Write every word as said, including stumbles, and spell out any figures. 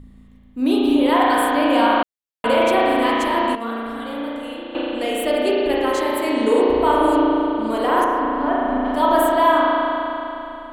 मी घेणार असलेल्या भाड्याच्या घराच्या दिवाणखान्यामधील नैसर्गिक प्रकाशाचे लोट पाहून मला सुखद धक्का बसला.